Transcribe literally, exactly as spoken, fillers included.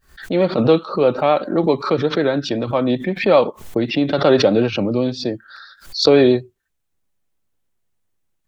因为很多课它如果课时非常紧的话，你必须要回听它到底讲的是什么东西，所以